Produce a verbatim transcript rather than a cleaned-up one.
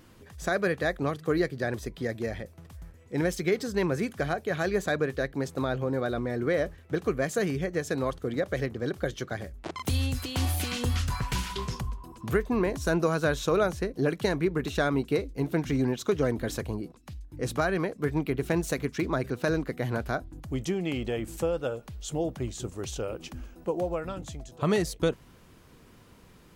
Cyber attack north Korea की जानिब से किया गया है। इन्वेस्टिगेटर्स ने मजीद कहा कि हालिया साइबर अटैक में इस्तेमाल होने वाला मेलवेयर बिल्कुल वैसा ही है जैसे नॉर्थ कोरिया पहले डेवलप कर चुका है। ब्रिटेन में सन दो हज़ार सोलह से लड़कियां भी ब्रिटिश आर्मी के इन्फेंट्री यूनिट्स को ज्वाइन कर सकेंगी। इस बारे में ब्रिटेन के डिफेंस सेक्रेटरी माइकल फेलन का कहना था, We do need a further small piece of research, but what we're announcing today... हमें इस पर